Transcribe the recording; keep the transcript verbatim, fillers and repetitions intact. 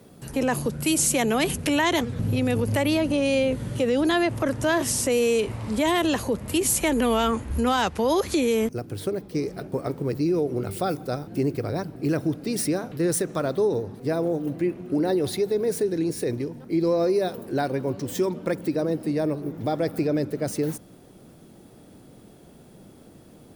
Que la justicia no es clara y me gustaría que, que de una vez por todas eh, ya la justicia nos no apoye. Las personas que han cometido una falta tienen que pagar y la justicia debe ser para todos. Ya vamos a cumplir un año, siete meses del incendio y todavía la reconstrucción prácticamente ya nos va prácticamente casi en